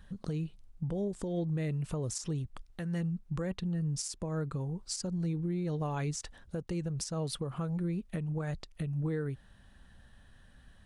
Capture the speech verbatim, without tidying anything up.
Both old men fell asleep, and then Breton and Spargo suddenly realized that they themselves were hungry and wet and weary.